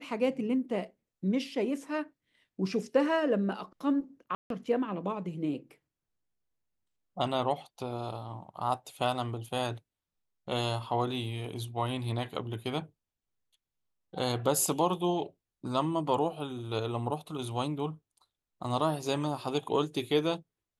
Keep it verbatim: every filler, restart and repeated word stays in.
الحاجات اللي انت مش شايفها وشفتها لما اقمت عشرة ايام على بعض هناك؟ انا رحت آه، قعدت فعلا بالفعل آه، حوالي اسبوعين هناك قبل كده. آه، بس برضو لما بروح ال... لما رحت الاسبوعين دول انا رايح زي ما حضرتك قلت كده.